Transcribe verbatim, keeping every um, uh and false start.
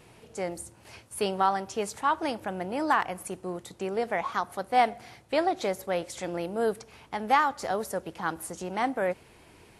victims. Seeing volunteers traveling from Manila and Cebu to deliver help for them, villagers were extremely moved and vowed to also become Tzu Chi members.